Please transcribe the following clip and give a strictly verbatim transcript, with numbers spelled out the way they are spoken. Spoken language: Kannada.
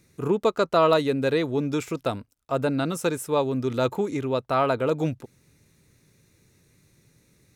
ರೂಪಕ ತಾಳ ಎಂದರೆ ಒಂದು ಶ್ರುತಮ್ ಅದನ್ನನುಸರಿಸುವ ಒಂದು ಲಘು ಇರುವ ತಾಳಗಳ ಗುಂಪು.